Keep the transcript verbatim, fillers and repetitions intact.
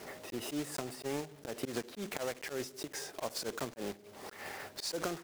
This is something that is a key characteristics of the company. The second